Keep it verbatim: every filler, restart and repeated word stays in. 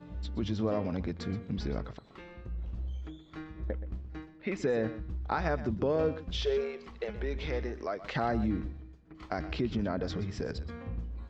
which is what I want to get to. Let me see if I can find it. He said, I have the bug, shaved, and big-headed like Caillou. I kid you not, that's what he says.